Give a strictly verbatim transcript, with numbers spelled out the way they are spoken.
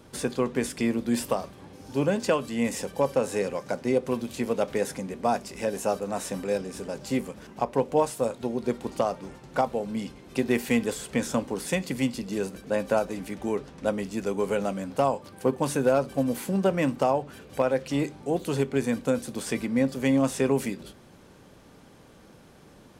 setor pesqueiro do Estado. Durante a audiência Cota Zero, a cadeia produtiva da pesca em debate, realizada na Assembleia Legislativa, a proposta do deputado Cabo Almi, que defende a suspensão por cento e vinte dias da entrada em vigor da medida governamental, foi considerado como fundamental para que outros representantes do segmento venham a ser ouvidos.